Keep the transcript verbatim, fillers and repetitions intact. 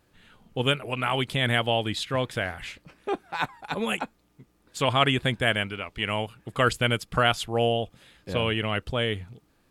Well, then, well, now we can't have all these strokes, Ash. I'm like, so how do you think that ended up? You know, of course, then it's press roll. Yeah. So, you know, I play